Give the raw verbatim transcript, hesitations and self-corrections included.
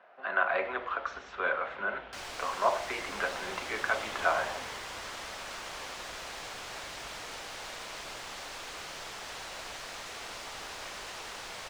eine eigene Praxis zu eröffnen, doch noch fehlt ihm das nötige Kapital.